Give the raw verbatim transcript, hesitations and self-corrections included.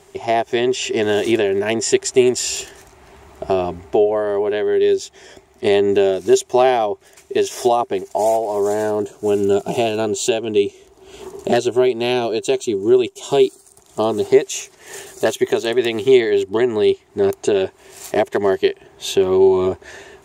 half inch in a, either a nine sixteenths uh, bore or whatever it is. And uh, this plow is flopping all around when uh, I had it on the seventy. As of right now, it's actually really tight on the hitch. That's because everything here is Brindley, not uh, aftermarket. So uh,